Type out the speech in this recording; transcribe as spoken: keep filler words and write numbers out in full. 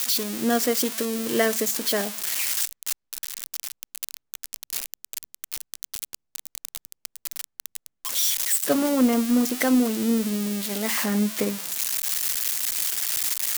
No sé si tú la has escuchado. Es como una música muy indie, muy relajante.